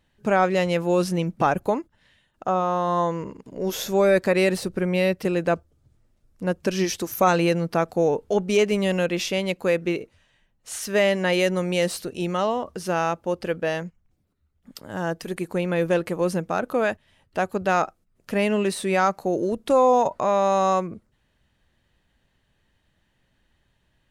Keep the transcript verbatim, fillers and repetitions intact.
upravljanje voznim parkom. Um, u svojoj karijeri su primijetili da na tržištu fali jedno tako objedinjeno rješenje koje bi sve na jednom mjestu imalo za potrebe uh, tvrtki koje imaju velike vozne parkove. Tako da krenuli su jako u to. Uh,